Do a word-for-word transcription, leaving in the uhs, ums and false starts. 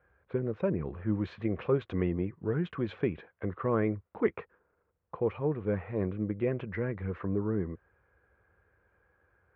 Sir Nathaniel, who was sitting close to Mimi, rose to his feet and, crying, "Quick!" caught hold of her hand and began to drag her from the room.